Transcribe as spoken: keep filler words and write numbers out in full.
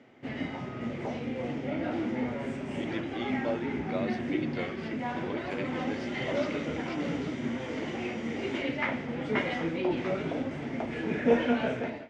Mit dem ehemaligen Gasometer finden heute regelmäßig Ausstellungen statt.